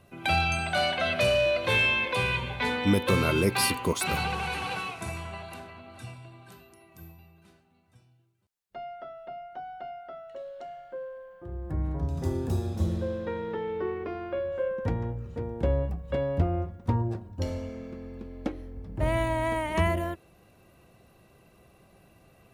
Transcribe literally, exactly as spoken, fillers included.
Με τον Αλέξη Κώστα.